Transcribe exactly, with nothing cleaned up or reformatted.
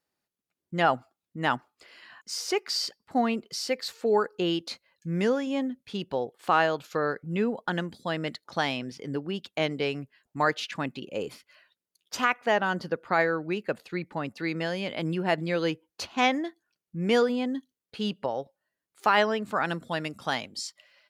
No, no. six point six four eight million people filed for new unemployment claims in the week ending March twenty-eighth. Tack that onto the prior week of three point three million, and you have nearly ten million people filing for unemployment claims.